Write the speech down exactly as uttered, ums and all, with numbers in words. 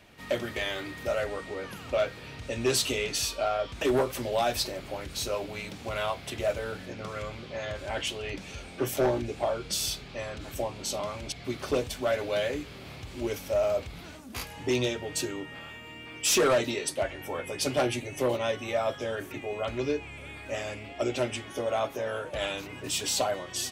every band that I work with, but in this case, uh, they work from a live standpoint, so we went out together in the room and actually performed the parts and performed the songs. We clicked right away with uh, being able to share ideas back and forth. Like sometimes you can throw an idea out there and people run with it, and other times you can throw it out there and it's just silence.